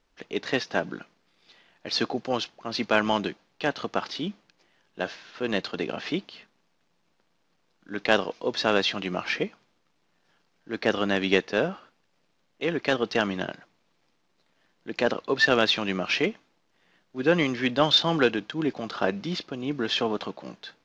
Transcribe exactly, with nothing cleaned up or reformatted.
est très stable. Elle se compose principalement de quatre parties: la fenêtre des graphiques, le cadre observation du marché, le cadre navigateur et le cadre terminal. Le cadre observation du marché vous donne une vue d'ensemble de tous les contrats disponibles sur votre compte.